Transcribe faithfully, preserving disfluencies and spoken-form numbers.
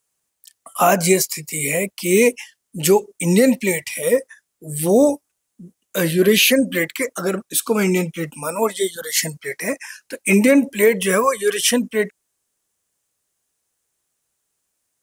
आज ये स्थिति है कि जो इंडियन प्लेट है वो यूरेशियन प्लेट के, अगर इसको मैं इंडियन प्लेट मानूं और ये यूरेशियन प्लेट है, तो इंडियन प्लेट जो है वो यूरेशियन प्लेट